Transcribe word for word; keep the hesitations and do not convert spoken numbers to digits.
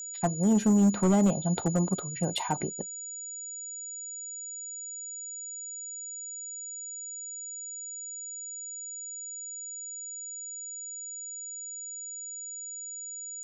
很容易说明涂在脸上涂跟不涂是有差别的。